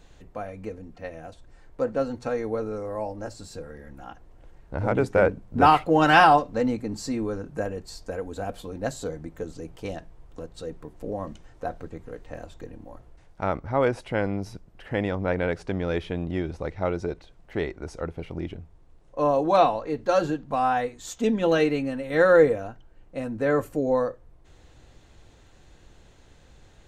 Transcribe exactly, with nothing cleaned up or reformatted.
by a given task, but it doesn't tell you whether they're all necessary or not. Now, how does that knock one out? Then you can see whether that it's that it was absolutely necessary because they can't, let's say, perform that particular task anymore. Um, how is transcranial magnetic stimulation used? Like, how does it create this artificial lesion? Uh, well, it does it by stimulating an area and therefore